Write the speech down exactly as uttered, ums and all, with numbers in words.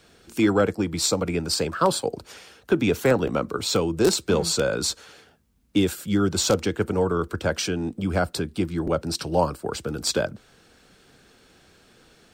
theoretically be somebody in the same household. Could be a family member. So this bill mm-hmm. says if you're the subject of an order of protection, you have to give your weapons to law enforcement instead.